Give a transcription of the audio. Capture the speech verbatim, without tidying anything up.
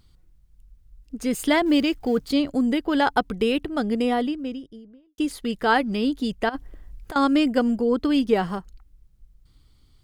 जिसलै मेरे कोचें उं'दे कोला अपडेट मंगने आह्‌ली मेरी ईमेल गी स्वीकार नेईं कीता तां में गमगोत होई गेआ हा।